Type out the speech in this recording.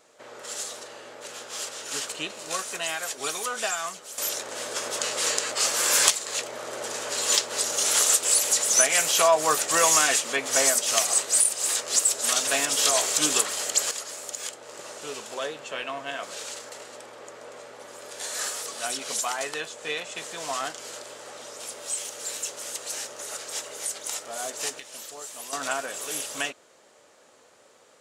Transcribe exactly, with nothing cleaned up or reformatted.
Just keep working at it, whittle her down. Bandsaw works real nice, big bandsaw. My bandsaw through the through the blade, so I don't have it. Now you can buy this fish if you want, but I think it's important to learn how to at least make